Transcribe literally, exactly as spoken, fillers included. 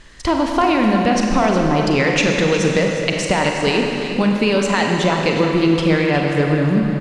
"To have a fire in the best parlor, my dear," chirped Elizabeth, ecstatically, when Theo's hat and jacket were being carried out of the room.